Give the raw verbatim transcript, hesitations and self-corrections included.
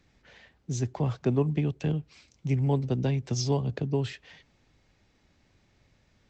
זה כוח גדול ביותר ללמוד ודאי את הזוהר הקדוש.